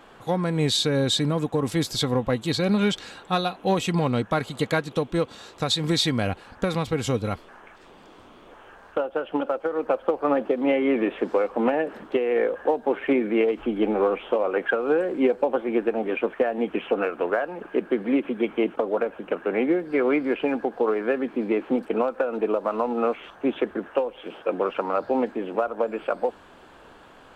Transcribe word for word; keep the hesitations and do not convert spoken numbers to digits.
Επόμενης Συνόδου Κορυφής της Ευρωπαϊκής Ένωσης, αλλά όχι μόνο. Υπάρχει και κάτι το οποίο θα συμβεί σήμερα. Πες μας περισσότερα. Θα σας μεταφέρω ταυτόχρονα και μια είδηση που έχουμε και όπως ήδη έχει γίνει γνωστό, Αλέξανδρε, η απόφαση για την Αγία Σοφιά ανήκει στον Ερντογάν, επιβλήθηκε και υπαγορεύτηκε από τον ίδιο και ο ίδιος είναι που κοροϊδεύει τη διεθνή κοινότητα αντιλαμβανόμενος τις επιπτώσεις, θα μπορούσαμε να πούμε, της βάρβαρης απόφασης